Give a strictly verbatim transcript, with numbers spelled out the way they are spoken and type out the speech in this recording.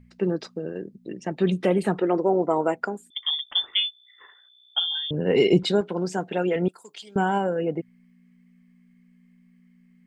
un peu notre, heu, c'est un peu l'Italie, c'est un peu l'endroit où on va en vacances. Heu et et tu vois, pour nous, c'est un peu là où il y a le microclimat, heu, il y a des